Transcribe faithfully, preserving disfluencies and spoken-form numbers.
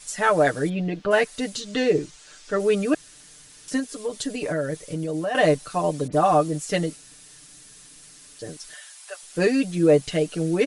however, you neglected to do. For when you are sensible to the earth, and Yoletta had called the dog and sent it, the food you had taken with